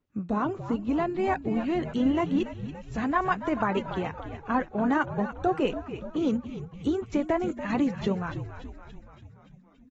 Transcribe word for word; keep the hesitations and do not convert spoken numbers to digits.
ᱵᱟᱝ ᱥᱤᱜᱤᱞᱟᱱ ᱨᱮᱭᱟᱜ ᱩᱭᱦᱟᱹᱨ ᱤᱧ ᱞᱟᱹᱜᱤᱫ ᱥᱟᱱᱟᱢᱟᱜ ᱛᱮ ᱵᱟᱹᱲᱤᱡ ᱜᱮᱭᱟ ᱟᱨ ᱚᱱᱟ ᱚᱠᱛᱚ ᱜᱮ ᱤᱧ ᱤᱧ ᱪᱮᱛᱟᱱᱤᱧ ᱟᱹᱲᱤᱥ ᱡᱚᱝᱟ ᱾